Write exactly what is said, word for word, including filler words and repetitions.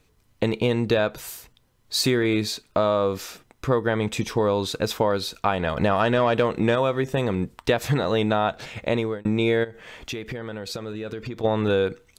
an in-depth series of programming tutorials as far as I know. Now, I know I don't know everything. I'm definitely not anywhere near Jay Pearman or some of the other people on the